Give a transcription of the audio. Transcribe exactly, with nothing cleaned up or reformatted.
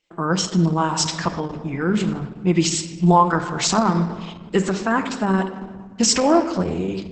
unearthed in the last couple of years, or maybe longer for some, is the fact that historically,